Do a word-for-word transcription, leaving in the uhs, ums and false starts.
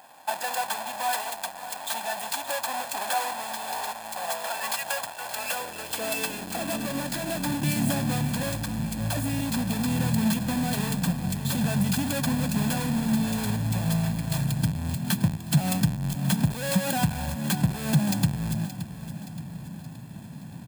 Atanga bundi boy, shiganzi chipe kumutola umunye. Chipe kumutola umunye. Abakoma atanga bundi za bambre, aziri kutumira bundi pamaye. Shiganzi chipe kumutola umunye. Ora.